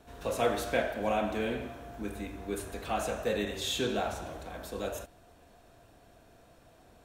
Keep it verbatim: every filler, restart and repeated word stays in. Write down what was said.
Plus, I respect what I'm doing with the with the concept that it should last a long time. So that's